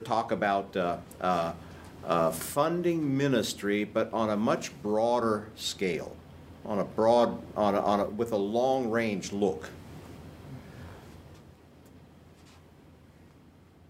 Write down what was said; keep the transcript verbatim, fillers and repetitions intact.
talk about uh, uh, uh, funding ministry, but on a much broader scale, on a broad, on a, on a, with a long-range look.